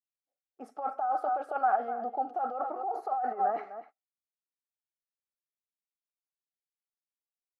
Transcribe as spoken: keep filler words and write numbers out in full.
exportar o seu personagem do computador pro console, né?